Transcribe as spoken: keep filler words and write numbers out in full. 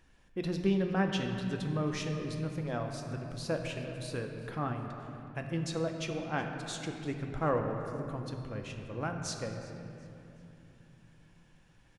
It has been imagined that emotion is nothing else than a perception of a certain kind, an intellectual act strictly comparable to the contemplation of a landscape.